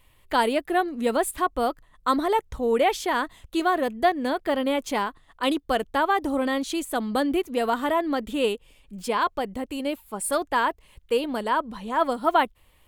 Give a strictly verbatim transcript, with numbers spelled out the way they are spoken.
कार्यक्रम व्यवस्थापक आम्हाला थोड्याशा किंवा रद्द न करण्याच्या आणि परतावा धोरणांशी संबंधित व्यवहारांमध्ये ज्या पद्धतीने फसवतात ते मला भयावह वाटतं.